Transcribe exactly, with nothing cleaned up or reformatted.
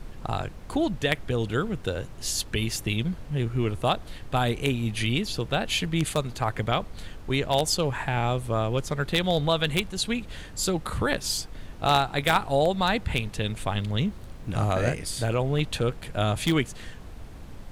Uh, cool deck builder with the space theme, who would have thought, by A E G, so that should be fun to talk about. We also have uh, what's on our table in Love and Hate this week. So Chris, uh, I got all my paint in finally. Nice. Uh, that, that only took uh, a few weeks.